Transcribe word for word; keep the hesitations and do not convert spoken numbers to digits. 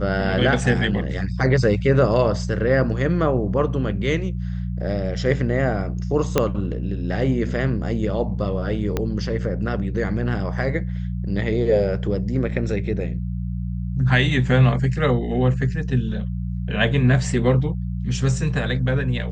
فلا، يبقى سري يعني برضه. يعني حاجة زي كده اه السرية مهمة وبرضه مجاني. آه، شايف ان هي فرصة ل- لأي فاهم، اي اب او اي ام شايفة ابنها بيضيع منها او حاجة، ان هي توديه مكان زي كده يعني. حقيقي فعلا على فكرة. وهو فكرة ال- العلاج النفسي برضه، مش بس انت علاج بدني